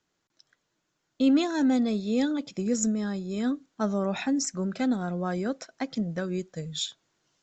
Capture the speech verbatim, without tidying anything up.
Imi aman-agi akked yiẓmi-agi ad ruḥen seg umkan ɣer wayeḍ akken ddaw yiṭij.